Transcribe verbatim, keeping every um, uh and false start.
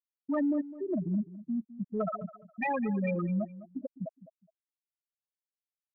When the student was very